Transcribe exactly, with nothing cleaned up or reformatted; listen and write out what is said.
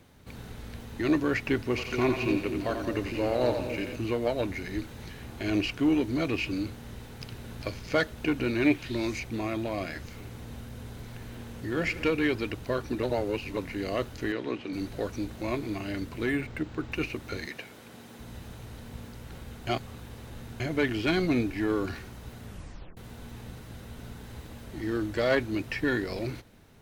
University of Wisconsin Department of Zoology, Zoology and School of Medicine affected and influenced my life. Your study of the Department of Zoology, I feel, is an important one, and I am pleased to participate. Now, I have examined your, your guide material